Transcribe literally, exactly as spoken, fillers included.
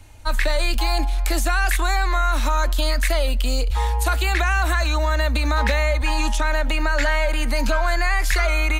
I'm faking, cause I swear my heart can't take it. Talking about how you wanna be my baby, you tryna be my lady, then go and act shady.